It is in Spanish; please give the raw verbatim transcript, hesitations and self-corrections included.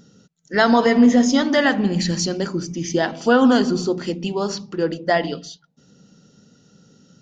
La modernización de la administración de justicia fue uno de sus objetivos prioritarios.